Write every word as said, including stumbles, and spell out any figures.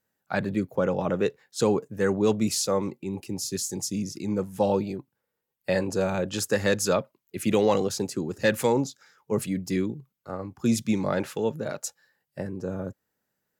I had to do quite a lot of it. So there will be some inconsistencies in the volume. And uh, just a heads up, if you don't want to listen to it with headphones, or if you do, um, please be mindful of that. And uh,